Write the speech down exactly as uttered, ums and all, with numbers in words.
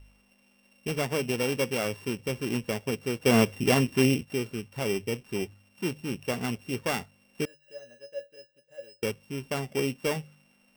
影响会留了一个表示，这是影响会最重要的提案之一，就是泰鲁格组自治专案计划，希望能够在这次泰鲁格咨商会议中